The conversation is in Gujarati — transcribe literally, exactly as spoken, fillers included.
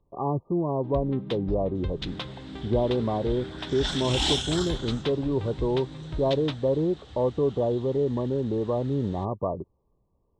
આંસુ આવવાની તૈયારી હતી. જ્યારે મારે એક મહત્ત્વપૂર્ણ ઇન્ટરવ્યૂ હતો ત્યારે દરેક ઓટો ડ્રાઈવરે મને લેવાની ના પાડી.